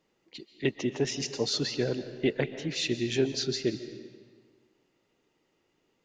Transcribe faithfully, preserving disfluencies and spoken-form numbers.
était assistant social et actif chez les Jeunes socialistes.